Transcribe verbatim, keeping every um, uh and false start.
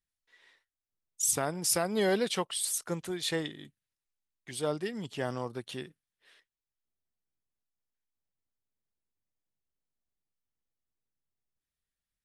Sen sen niye öyle çok sıkıntı şey güzel değil mi ki yani oradaki.